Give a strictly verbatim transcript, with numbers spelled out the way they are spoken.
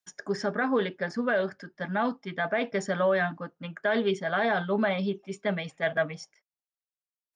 kus saab rahulikel suveõhtutel nautida päikeseloojangut ning talvisel ajal lumeehitiste meisterdamist.